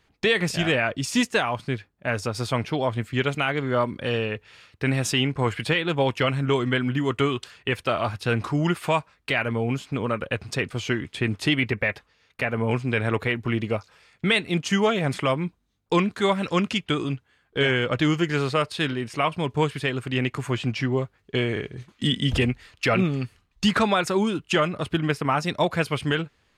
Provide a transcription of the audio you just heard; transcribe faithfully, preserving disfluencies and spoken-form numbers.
Det, jeg kan sige, ja. det er, i sidste afsnit, altså sæson to, afsnit fire, der snakkede vi om øh, den her scene på hospitalet, hvor John han lå imellem liv og død, efter at have taget en kugle for Gerda Mogensen under et attentatforsøg til en tv-debat. Gerda Mogensen, den her lokalpolitiker. Men en tyver i hans lomme undgjorde, han undgik døden. Øh, og det udviklede sig så til et slagsmål på hospitalet, fordi han ikke kunne få sin tyver øh, i, igen. John. Mm. De kommer altså ud, John og spillemester Martin og Kasper Schmel,